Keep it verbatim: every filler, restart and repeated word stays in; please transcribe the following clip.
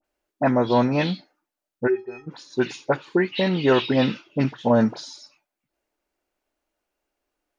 Amazonian rhythm suits African European influence.